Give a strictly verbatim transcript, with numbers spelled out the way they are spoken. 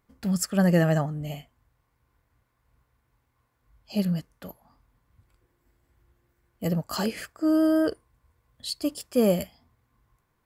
トも作らなきゃダメだもんね。ヘルメット。いやでも回復してきて、